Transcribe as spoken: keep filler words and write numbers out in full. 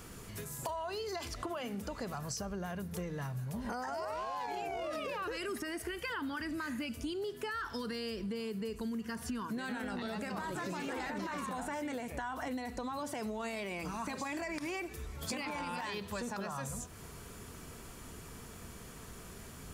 Hoy les cuento que vamos a hablar del amor. Ay, a ver, ¿ustedes creen que el amor es más de química o de, de, de comunicación? No, no, no, pero ¿qué pasa cuando ya las mariposas en el, en el estómago se mueren? Ah, ¿se pueden revivir? ¿Qué piensan? Pues sí, a veces... Claro.